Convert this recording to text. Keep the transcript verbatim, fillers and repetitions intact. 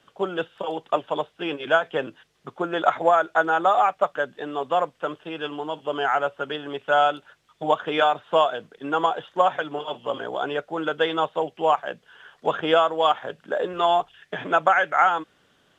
كل الصوت الفلسطيني. لكن بكل الأحوال أنا لا أعتقد أن ضرب تمثيل المنظمة على سبيل المثال هو خيار صائب، إنما إصلاح المنظمة وأن يكون لدينا صوت واحد وخيار واحد، لأنه إحنا بعد عام